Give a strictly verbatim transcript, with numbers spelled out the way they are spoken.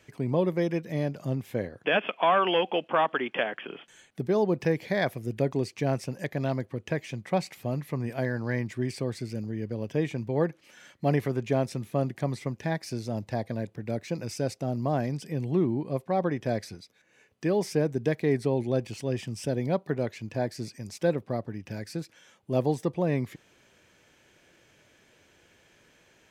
motivated and unfair. That's our local property taxes. The bill would take half of the Douglas Johnson Economic Protection Trust Fund from the Iron Range Resources and Rehabilitation Board. Money for the Johnson Fund comes from taxes on taconite production assessed on mines in lieu of property taxes. Dill said the decades-old legislation setting up production taxes instead of property taxes levels the playing field.